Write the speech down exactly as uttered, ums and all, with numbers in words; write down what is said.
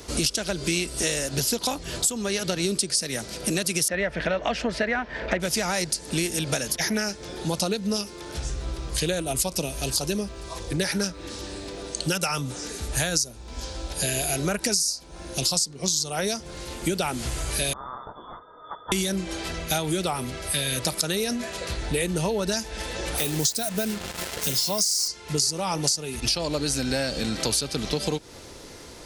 يشتغل بثقه ثم يقدر ينتج سريعا. الناتج السريع في خلال اشهر سريعه هيبقى فيه عائد للبلد. احنا مطالبنا خلال الفتره القادمه ان احنا ندعم هذا المركز الخاص بالبحوث الزراعيه، يدعم او يدعم تقنيا، لان هو ده المستقبل الخاص بالزراعه المصريه. ان شاء الله باذن الله التوصيات اللي تخرج